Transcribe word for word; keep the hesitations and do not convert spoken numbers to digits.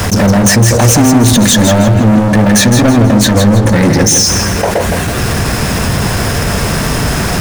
galaxias ha sido instruccionada por una interacción gravitacional entre ellas.